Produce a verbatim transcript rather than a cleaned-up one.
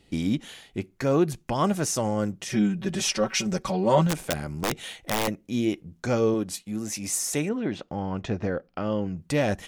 it goads Boniface on to the destruction of the Colonna family, and it goads Ulysses' sailors on to their own death.